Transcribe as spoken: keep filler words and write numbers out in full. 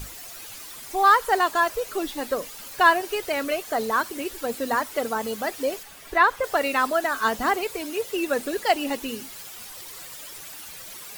હું આ સલાહકારથી ખુશ હતો કારણ કે તેમણે કલાક દીઠ વસૂલાત કરવાને બદલે પ્રાપ્ત પરિણામોના આધારે તેમની ફી વસૂલ કરી હતી.